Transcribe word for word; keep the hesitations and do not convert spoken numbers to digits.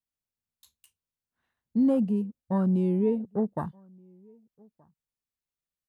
Nne gị ọ na-ere ụkwa?